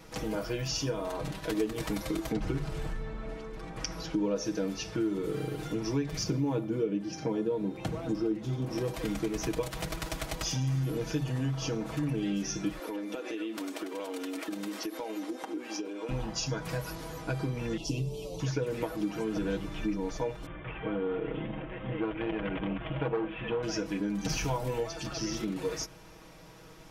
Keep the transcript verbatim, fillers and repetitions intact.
on a réussi à, à gagner contre, contre eux. Parce que voilà, c'était un petit peu... Euh, on jouait seulement à deux avec Extreme Rider, donc on jouait avec deux autres joueurs qu'on ne connaissait pas, qui ont fait du mieux qui ont pu, mais c'était quand même pas terrible. Donc euh, voilà, on ne communiquait pas en groupe. Eux, ils avaient vraiment une team à quatre à communiquer, tous la même marque de clan, ils avaient l'habitude de jouer ensemble. Euh, ils avaient euh, donc toute la balle de figure, ils avaient même des surarmements speakeasy, donc voilà.